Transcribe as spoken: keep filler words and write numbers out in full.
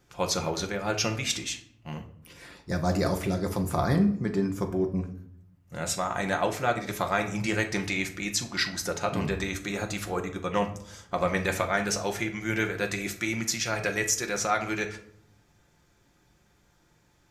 Frau zu Hause wäre halt schon wichtig. Hm? Ja, war die Auflage vom Verein mit den Verboten? Ja, es war eine Auflage, die der Verein indirekt dem D F B zugeschustert hat, mhm. und der D F B hat die freudig übernommen. Aber wenn der Verein das aufheben würde, wäre der D F B mit Sicherheit der Letzte, der sagen würde,